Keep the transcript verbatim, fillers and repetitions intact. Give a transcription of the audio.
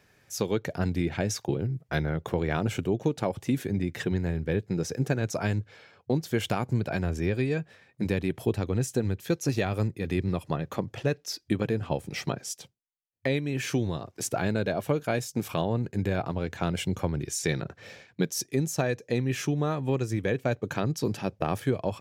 Zurück an die Highschool. Eine koreanische Doku taucht tief in die kriminellen Welten des Internets ein und wir starten mit einer Serie, in der die Protagonistin mit vierzig Jahren ihr Leben nochmal komplett über den Haufen schmeißt. Amy Schumer ist eine der erfolgreichsten Frauen in der amerikanischen Comedy-Szene. Mit Inside Amy Schumer wurde sie weltweit bekannt und hat dafür auch